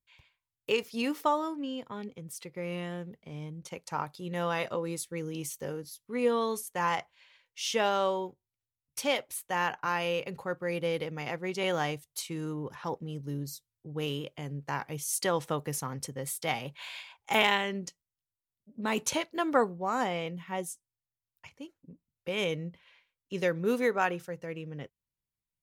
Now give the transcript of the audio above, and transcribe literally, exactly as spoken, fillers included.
If you follow me on Instagram and TikTok, you know I always release those reels that show tips that I incorporated in my everyday life to help me lose weight and that I still focus on to this day. And my tip number one has, I think, been either move your body for thirty minutes